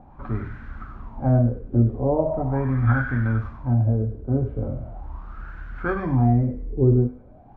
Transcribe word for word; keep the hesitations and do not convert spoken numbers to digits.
and is all-pervading happiness and has Isha. Fittingly, with its